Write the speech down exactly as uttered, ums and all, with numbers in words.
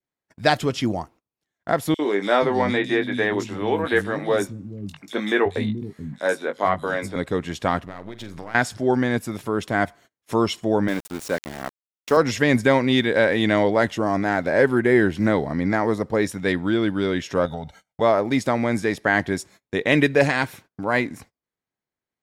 That's what you want. Absolutely. Another one they did today, which was a little different, was the middle eight, as uh, Papa Ahrens and the coaches talked about, which is the last four minutes of the first half, first four minutes of the second half. Chargers fans don't need uh, you know, a lecture on that. The everydayers know. I mean, that was a place that they really, really struggled. Well, at least on Wednesday's practice, they ended the half, right?